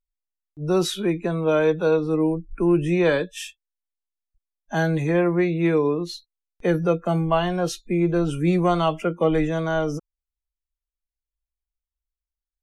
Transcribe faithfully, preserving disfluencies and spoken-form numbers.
This we can write as root two G H, and here we use if the combined speed is v one after collision as